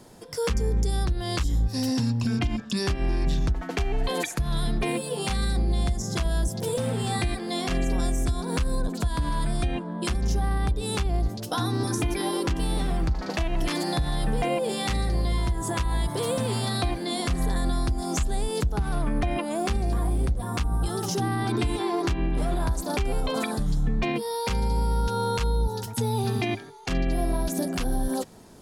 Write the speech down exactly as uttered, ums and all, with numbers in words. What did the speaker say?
Could do damage. Yeah, could do damage. Next time, be honest, just be honest. What's so hard about it? You tried it by mistaken. Can I be honest? I be honest. I don't lose sleep over it. You tried it, you lost a good one. You did, you lost a good.